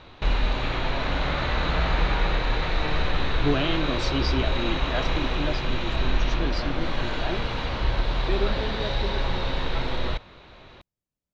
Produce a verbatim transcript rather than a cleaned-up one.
Bueno, sí, sí, a mí las películas me gustan mucho el cine en general, pero en realidad pues, lo que me